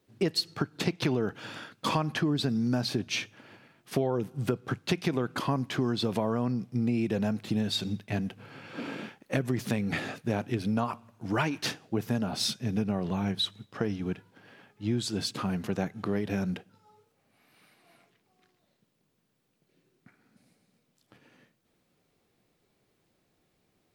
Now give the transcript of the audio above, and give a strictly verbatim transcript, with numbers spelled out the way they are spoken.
its particular contours and message for the particular contours of our own need and emptiness and, and everything that is not right within us and in our lives. We pray you would use this time for that great end.